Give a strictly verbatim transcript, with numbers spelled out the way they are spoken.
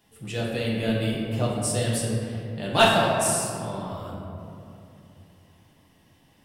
From Jeff Van Gundy, Kelvin Sampson, and my thoughts